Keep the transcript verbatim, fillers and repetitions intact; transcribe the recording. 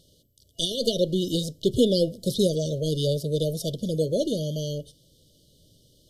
I gotta be, it's depending on, because we have a lot of radios or whatever, so depending on what radio I'm on,